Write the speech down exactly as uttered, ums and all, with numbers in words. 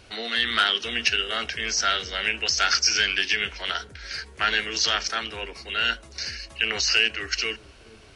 تمام این مردمی که دارن تو این سرزمین با سختی زندگی میکنن. من امروز رفتم داروخونه یه نسخه دکتر